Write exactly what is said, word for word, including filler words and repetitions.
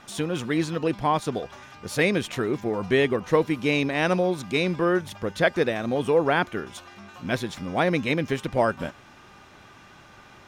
as soon as reasonably possible. The same is true for big or trophy game animals, game birds, protected animals, or raptors. A message from the Wyoming Game and Fish Department.